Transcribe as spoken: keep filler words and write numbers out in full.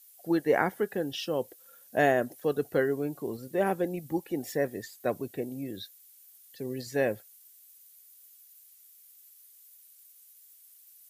with the African shop um, for the periwinkles? Do they have any booking service that we can use to reserve?